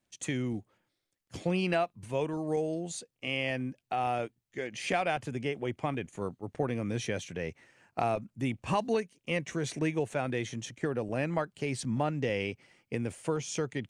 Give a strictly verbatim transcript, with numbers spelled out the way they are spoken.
to clean up voter rolls. And uh, shout out to the Gateway Pundit for reporting on this yesterday. Uh, the Public Interest Legal Foundation secured a landmark case Monday in the First Circuit